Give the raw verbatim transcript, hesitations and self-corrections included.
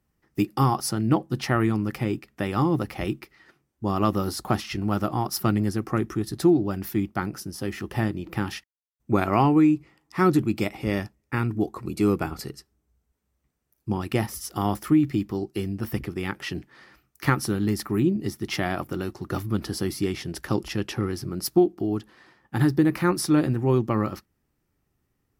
The arts are not the cherry on the cake, they are the cake, while others question whether arts funding is appropriate at all when food banks and social care need cash. Where are we? How did we get here? And what can we do about it? My guests are three people in the thick of the action. Councillor Liz Green is the chair of the Local Government Association's Culture, Tourism and Sport Board and has been a councillor in the Royal Borough of